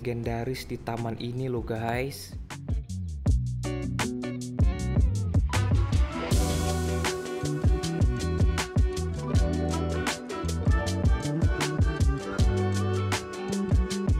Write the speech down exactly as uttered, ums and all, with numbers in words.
legendaris di taman ini loh guys.